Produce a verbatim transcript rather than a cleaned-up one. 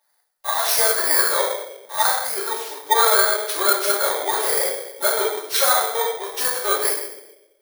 ఆస్ట్రేలియాలో భారతీయులు ఫుట్బాల్ చూడొచ్చన్న ఊహే నన్ను ఉత్సాహంతో గుర్తిస్తుంది.